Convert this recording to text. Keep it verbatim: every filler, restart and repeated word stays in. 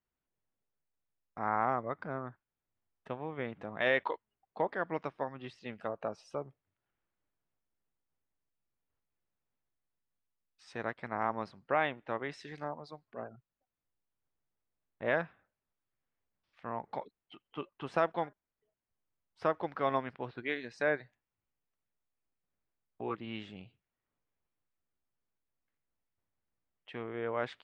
Ah, bacana. Então vou ver então. É, qual, qual que é a plataforma de streaming que ela tá, você sabe? Será que é na Amazon Prime? Talvez seja na Amazon Prime. É? From- co- tu, tu, tu sabe como, sabe como que é o nome em português da série? Origem. Deixa eu ver, eu acho